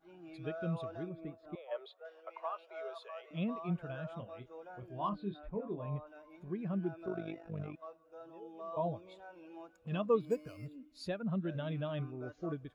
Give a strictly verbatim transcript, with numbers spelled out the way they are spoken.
to victims of real estate scams across the U S A and internationally, with losses totaling three hundred thirty-eight point eight million dollars. And of those victims, seven hundred ninety-nine were reported between